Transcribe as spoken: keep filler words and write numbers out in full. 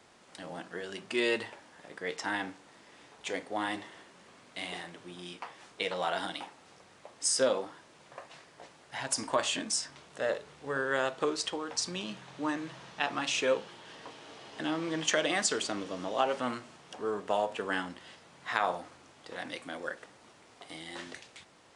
It went really good. I had a great time. Drank wine, and we ate a lot of honey. So, I had some questions that were uh, posed towards me when at my show, and I'm going to try to answer some of them. A lot of them were revolved around how did I make my work, and